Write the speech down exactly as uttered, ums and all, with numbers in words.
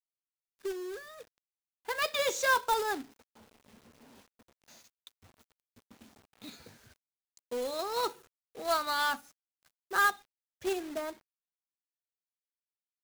Hmm. Hemen dönüş yapalım. Of, olamaz. Ne yapayım ben?